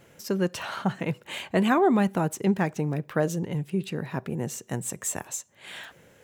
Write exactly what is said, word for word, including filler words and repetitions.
of the time? And how are my thoughts impacting my present and future happiness and success?